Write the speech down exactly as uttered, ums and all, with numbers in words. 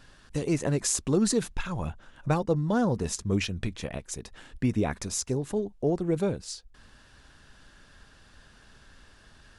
There is an explosive power about the mildest motion picture exit, be the actor skillful or the reverse.